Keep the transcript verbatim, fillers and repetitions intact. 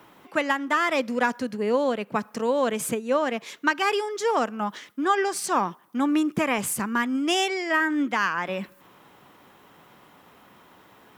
Quell'andare è durato due ore, quattro ore, sei ore, magari un giorno, non lo so, non mi interessa, ma nell'andare